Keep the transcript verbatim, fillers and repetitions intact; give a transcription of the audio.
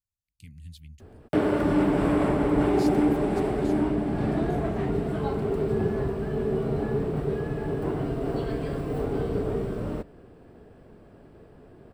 gennem hans vindue.